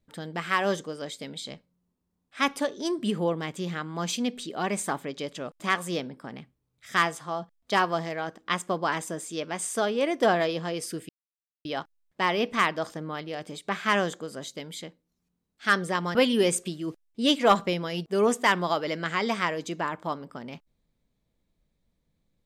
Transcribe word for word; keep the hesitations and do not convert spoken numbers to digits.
تون به حراج گذاشته میشه. حتی این بی‌حرمتی هم ماشین پی آر سافرجت رو تغذیه میکنه. خزها، جواهرات، اسباب اساسیه و سایر دارایی‌های صوفیا برای پرداخت مالیاتش به حراج گذاشته میشه. همزمان دبلیو اس پی یو یک راهپیمایی درست در مقابل محل حراجی برپا میکنه